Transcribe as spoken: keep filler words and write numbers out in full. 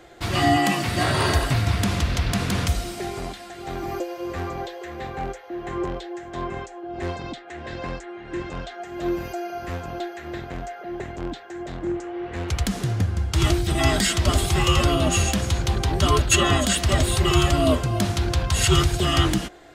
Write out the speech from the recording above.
Noches de frío, sienten